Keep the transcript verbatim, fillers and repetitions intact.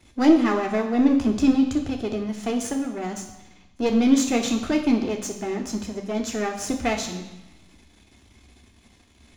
When, however, women continued to picket in the face of arrest, the administration quickened its advance into the venture of suppression.